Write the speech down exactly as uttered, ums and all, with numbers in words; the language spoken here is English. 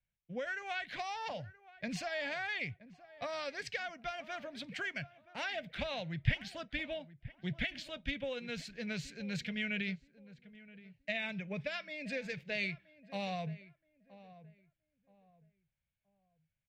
Where do I call and say, hey, uh, this guy would benefit from some treatment? I have called. We pink slip people. We pink slip people in this in this in this community. And what that means is if they uh,